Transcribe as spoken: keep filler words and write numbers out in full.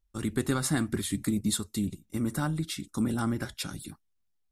Lo ripeteva sempre i suoi gridi sottili e metallici come lame d'acciaio.